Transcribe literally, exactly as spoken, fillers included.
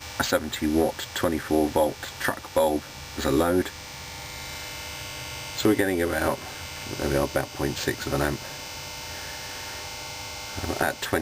a seventy watt twenty-four volt truck bulb as a load. So we're getting about, there we are, about zero point six of an amp at twenty